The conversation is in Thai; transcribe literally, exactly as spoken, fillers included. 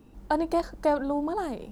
อันนี้แกแกรู้เมื่อไหร่